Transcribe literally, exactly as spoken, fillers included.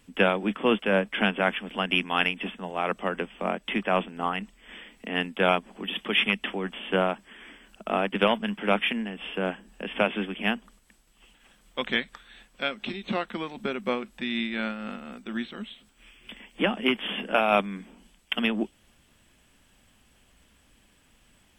Uh, we closed a transaction with Lundin Mining just in the latter part of uh, two thousand nine, and uh, we're just pushing it towards uh, uh, development and production as uh, as fast as we can. Okay. Uh, can you talk a little bit about the uh, the resource? Yeah, it's. Um, I mean. W-